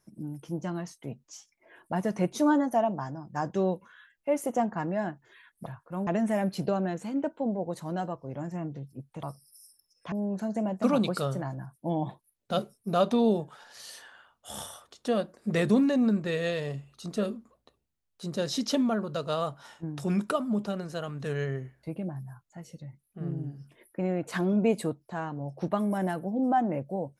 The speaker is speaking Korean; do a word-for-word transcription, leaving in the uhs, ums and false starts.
음, 긴장할 수도 있지. 맞아, 대충 하는 사람 많아. 나도 헬스장 가면 뭐라 그런 다른 사람 지도하면서 핸드폰 보고 전화 받고 이런 사람들 있더라고. 당 선생님한테 받고 그러니까 싶진 않아. 어, 나 나도 하, 진짜 내 돈 냈는데 진짜 진짜 시쳇말로다가 음, 돈값 못하는 사람들. 되게 많아, 사실은. 음, 음, 그 장비 좋다, 뭐 구박만 하고 혼만 내고